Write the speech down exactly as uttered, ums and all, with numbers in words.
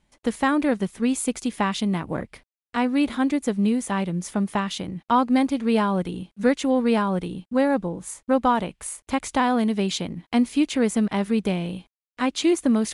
the founder of the three sixty Fashion Network. I read hundreds of news items from fashion, augmented reality, virtual reality, wearables, robotics, textile innovation, and futurism every day. I choose the most